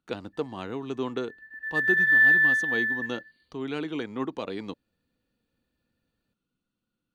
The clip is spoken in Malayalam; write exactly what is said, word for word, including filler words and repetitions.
കനത്ത മഴ ഉള്ളതുകൊണ്ട് പദ്ധതി നാല് മാസം വൈകുമെന്ന് തൊഴിലാളികൾ എന്നോട് പറയുന്നു.